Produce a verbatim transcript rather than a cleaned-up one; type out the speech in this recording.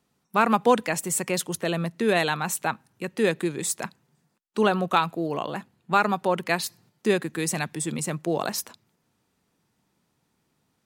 Varma-podcastissa keskustelemme työelämästä ja työkyvystä. Tule mukaan kuulolle. Varma-podcast työkykyisenä pysymisen puolesta.